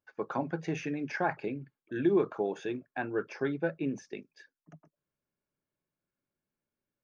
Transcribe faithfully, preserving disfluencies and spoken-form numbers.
for competition in tracking, lure coursing and retriever instinct.